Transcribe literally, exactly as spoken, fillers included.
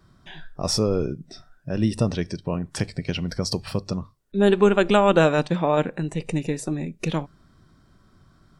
Alltså, jag litar inte riktigt på en tekniker som inte kan stå på fötterna. Men du borde vara glad över att vi har en tekniker som är grav.